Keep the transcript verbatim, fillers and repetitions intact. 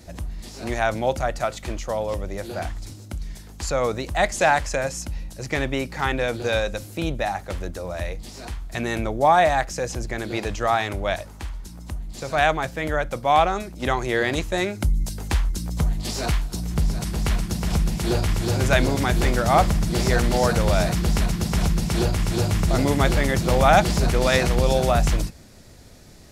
and you have multi-touch control over the effect. So the x-axis is going to be kind of the, the feedback of the delay, and then the y-axis is going to be the dry and wet. So if I have my finger at the bottom, you don't hear anything. As I move my finger up, you hear more delay. If I move my finger to the left, the delay is a little less intense.